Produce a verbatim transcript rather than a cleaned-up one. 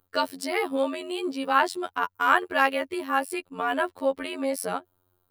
Qafzeh hominin जीवाश्म आ आन प्रागैतिहासिक मानव खोपड़ी मे सँ